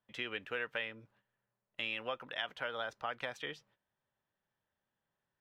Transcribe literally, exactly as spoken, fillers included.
YouTube and Twitter fame, and welcome to Avatar: The Last Podcasters.